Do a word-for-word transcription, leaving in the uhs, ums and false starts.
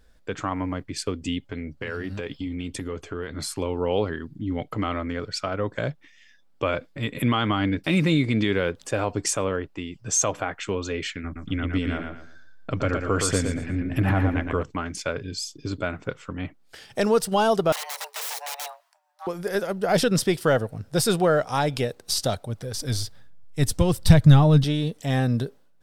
the trauma might be so deep and buried mm-hmm. that you need to go through it in a slow roll, or you, you won't come out on the other side okay. But in my mind, anything you can do to to help accelerate the the self-actualization of, you know, you know being, being a, a, better a better person, person and, and, and having that growth mindset is is a benefit for me. And what's wild about well, I shouldn't speak for everyone. This is where I get stuck with this, is it's both technology and